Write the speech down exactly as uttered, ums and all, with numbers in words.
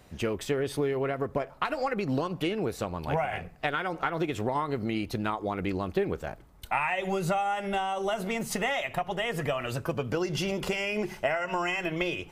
joke seriously or whatever, but I don't want to be lumped in with someone like right. that. And I don't I don't think it's wrong of me to not want to be lumped in with that. I was on uh, Lesbians Today a couple days ago, and it was a clip of Billie Jean King, Erin Moran, and me.